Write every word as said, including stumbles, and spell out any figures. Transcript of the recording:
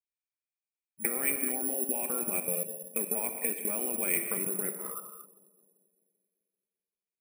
During normal water level, the rock is well away from the river.